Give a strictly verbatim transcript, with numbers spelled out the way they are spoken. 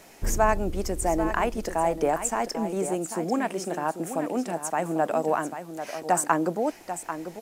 Volkswagen bietet seinen I D drei derzeit im Leasing zu monatlichen Raten von unter zweihundert Euro an. Das Angebot